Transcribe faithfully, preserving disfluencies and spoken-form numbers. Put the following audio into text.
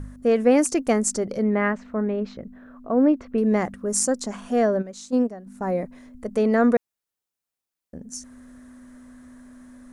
They advanced against it in mass formation, only to be met with such a hail of machine gun fire that they numbered thousands.